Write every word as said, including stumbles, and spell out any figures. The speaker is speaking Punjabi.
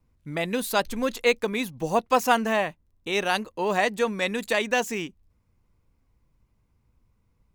ਮੈਨੂੰ ਸੱਚਮੁੱਚ ਇਹ ਕਮੀਜ਼ ਬਹੁਤ ਪਸੰਦ ਹੈ। ਇਹ ਰੰਗ ਉਹ ਹੈ ਜੋ ਮੈਨੂੰ ਚਾਹੀਦਾ ਸੀ।